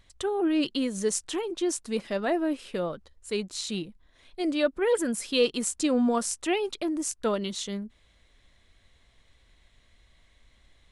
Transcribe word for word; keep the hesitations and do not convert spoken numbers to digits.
"Story is the strangest we have ever heard," said she, "and your presence here is still more strange and astonishing."